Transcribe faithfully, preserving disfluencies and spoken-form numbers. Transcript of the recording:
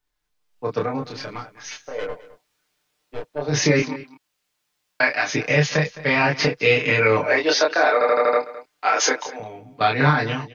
potremmo se llama Sphero. Entonces si hay así S P H E R O. Ellos sacaron hace como varios años